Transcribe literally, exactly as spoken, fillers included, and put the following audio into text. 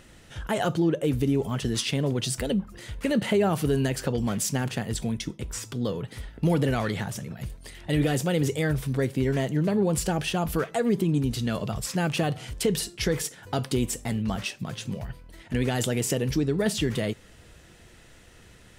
I upload a video onto this channel, which is gonna gonna pay off within the next couple of months. Snapchat is going to explode, more than it already has anyway. Anyway guys, my name is Aaron from Break the Internet, your number one stop shop for everything you need to know about Snapchat, tips, tricks, updates, and much, much more. Anyway guys, like I said, enjoy the rest of your day.